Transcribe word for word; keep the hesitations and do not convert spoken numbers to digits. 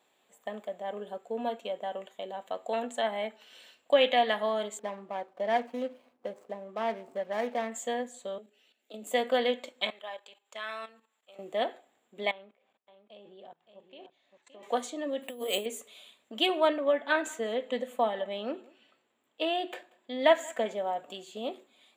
पाकिस्तान का दारुल हुकूमत या दारुल खिलाफा कौन सा है? Quetta, Lahore, Islamabad, Karachi. So Islamabad is the right answer. So encircle it and write it down in the blank area. Okay. So question number two is give one word answer to the following. एक लफ्ज़ का जवाब दीजिए.